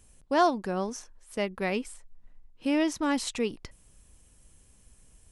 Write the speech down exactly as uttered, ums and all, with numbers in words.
"Well, girls," said Grace, "here is my street.